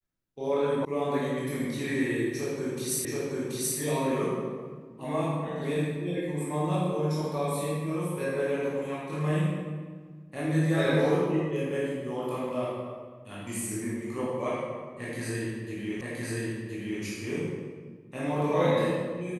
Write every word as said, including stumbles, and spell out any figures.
Orada Kur'an'daki bütün kiri, çöpü, pisliği alıyor. Ama Hı hı. gerekli ki uzmanlar onu çok tavsiye etmiyoruz. Berberlerde bunu yaptırmayın. Hem dedi yani Evet. doğru değil. Berberlik bir ortamda yani bir sürü bir mikrop var. Herkese giriliyor, herkese giriliyor, çıkıyor. Hem orada olan Aynen. temizliği